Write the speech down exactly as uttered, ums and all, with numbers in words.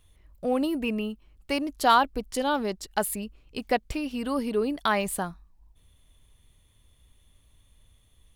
ਉਹਨੀਂ ਦਿਨੀਂ ਤਿੰਨ-ਚਾਰ ਪਿਕਚਰਾਂ ਵਿਚ ਅਸੀਂ ਇਕੱਠੇ ਹੀਰੋ-ਹੀਰੋਇਨ ਆਏ ਸਾਂ.